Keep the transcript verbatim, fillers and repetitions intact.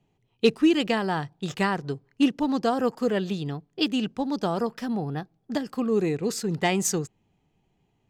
E qui regala il cardo, il pomodoro corallino ed il pomodoro camona dal colore rosso intenso